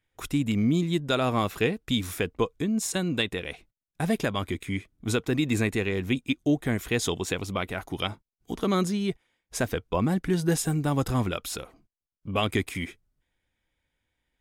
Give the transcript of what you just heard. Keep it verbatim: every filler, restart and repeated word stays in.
coûter des milliers de dollars en frais, puis vous ne faites pas une scène d'intérêt. Avec la Banque Q, vous obtenez des intérêts élevés et aucun frais sur vos services bancaires courants. Autrement dit, ça fait pas mal plus de scènes dans votre enveloppe, ça. Banque Q.